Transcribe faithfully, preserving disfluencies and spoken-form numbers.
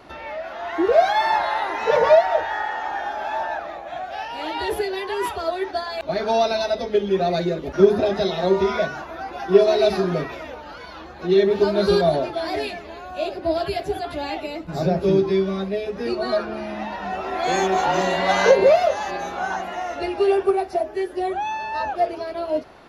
भाई वो वाला गाना तो मिल नहीं रहा भाई यार, दूसरा चला रहा हूँ, ठीक है? ये वाला सुन लो, ये भी तुमने सुना हो। अरे एक बहुत ही अच्छा सा ट्रैक है, हम तो दीवाने दीवाने। बिल्कुल, और पूरा छत्तीसगढ़ आपका दीवाना हो।